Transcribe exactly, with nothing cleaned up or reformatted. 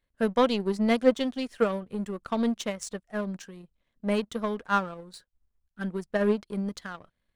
Her body was negligently thrown into a common chest of elm tree, made to hold arrows, and was buried in the tower.